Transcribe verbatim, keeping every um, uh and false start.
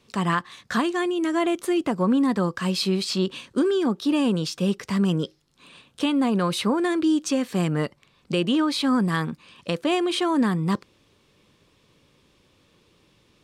から海岸に流れ着いたゴミなどを回収し、海をきれいにしていくために、県内の湘南ビーチ エフエム、レディオ湘南、エフエム 湘南ナ